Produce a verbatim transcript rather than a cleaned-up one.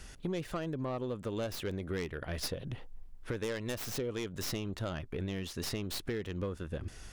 You may find the model of the lesser and the greater, I said, for they are necessarily of the same type, and there is the same spirit in both of them.